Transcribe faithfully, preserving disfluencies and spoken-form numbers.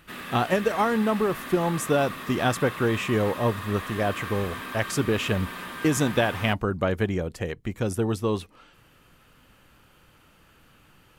Uh, and there are a number of films that the aspect ratio of the theatrical exhibition isn't that hampered by videotape, because there was those